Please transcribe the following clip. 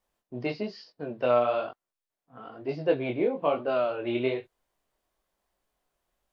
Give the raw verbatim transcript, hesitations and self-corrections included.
This is the uh, this is the video for the relay